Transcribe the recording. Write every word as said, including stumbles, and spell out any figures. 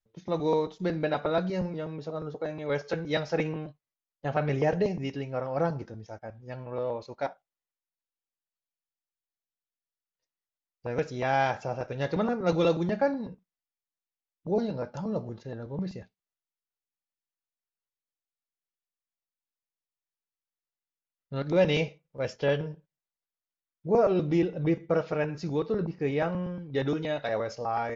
Terus lagu terus band-band apa lagi yang yang misalkan lo suka yang western yang sering yang familiar deh di telinga orang-orang gitu misalkan yang lo suka. Travis ya salah satunya. Cuman kan lagu-lagunya kan gue yang nggak tahu lagu Selena Gomez ya. Menurut gue nih western gue lebih lebih preferensi gue tuh lebih ke yang jadulnya kayak Westlife